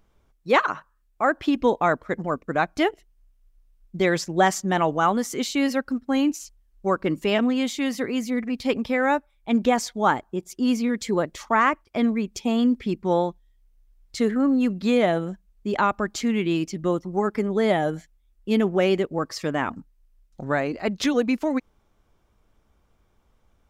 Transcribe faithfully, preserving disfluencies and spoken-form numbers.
Yeah, our people are pr- more productive. There's less mental wellness issues or complaints. Work and family issues are easier to be taken care of. And guess what? It's easier to attract and retain people to whom you give the opportunity to both work and live in a way that works for them. Right. Uh, Julie, before we